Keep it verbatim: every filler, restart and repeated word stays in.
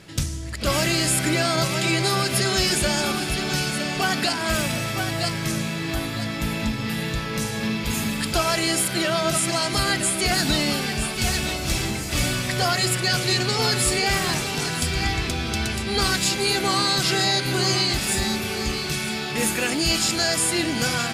Кто рискнет кинуть вызов богам? Кто рискнет сломать стены? Кто рискнет вернуть свет? Ночь не может быть безгранично сильна.